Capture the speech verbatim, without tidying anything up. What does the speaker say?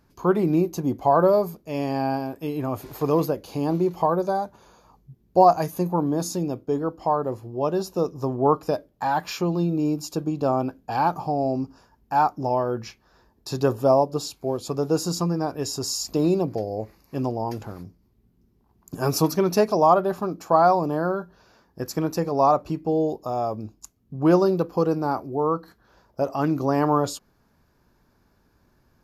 pretty neat to be part of, and, you know, for those that can be part of that. But I think we're missing the bigger part of what is the, the work that actually needs to be done at home, at large, to develop the sport so that this is something that is sustainable in the long term. And so it's going to take a lot of different trial and error. It's going to take a lot of people um, willing to put in that work, that unglamorous